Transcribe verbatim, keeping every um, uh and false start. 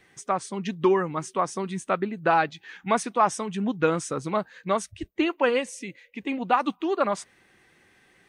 situação de dor, uma situação de instabilidade, uma situação de mudanças. Uma, nós, que tempo é esse que tem mudado tudo a nossa